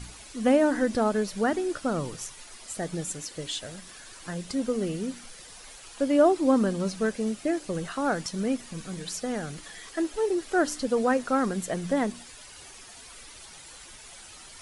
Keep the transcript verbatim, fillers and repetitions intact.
"They are her daughter's wedding clothes," said Missus Fisher, "I do believe," for the old woman was working fearfully hard to make them understand, and pointing first to the white garments and then